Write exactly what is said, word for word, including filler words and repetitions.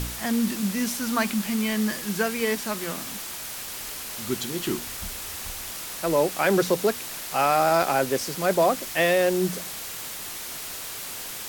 And this is my companion, Xavier Savio. Good to meet you. Hello, I'm Bristolflick. Uh, uh, this is my blog, and